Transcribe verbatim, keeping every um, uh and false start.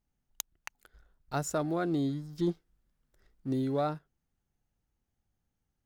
Asamoa ni iji ni wa